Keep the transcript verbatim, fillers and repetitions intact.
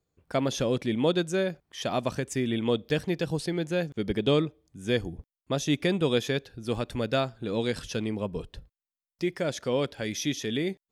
כמה שעות ללמוד את זה, שעה וחצי ללמוד טכנית איך עושים את זה, ובגדול, זהו. מה שהיא כן דורשת, זו התמדה לאורך שנים רבות. תיק ההשקעות האישי שלי